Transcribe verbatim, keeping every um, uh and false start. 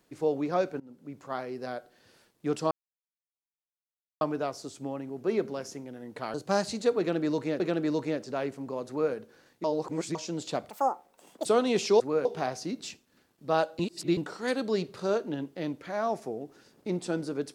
before we hope and we pray that your time with us this morning will be a blessing and an encouragement. This passage that we're going to be looking at, we're going to be looking at today from God's Word, Colossians chapter four. It's only a short word passage, but it's incredibly pertinent and powerful in terms of its